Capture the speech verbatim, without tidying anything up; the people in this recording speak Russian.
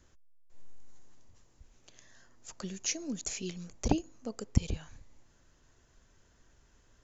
включи мультфильм три богатыря